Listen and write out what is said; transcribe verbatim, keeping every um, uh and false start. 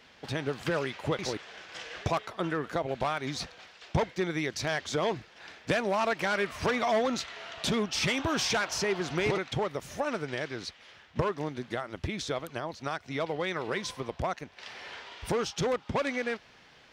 Tender very quickly. Puck under a couple of bodies, poked into the attack zone. Then Lotta got it free. Owens to Chambers. Shot save is made. Put it toward the front of the net as Berglund had gotten a piece of it. Now it's knocked the other way in a race for the puck. And first to it, putting it in.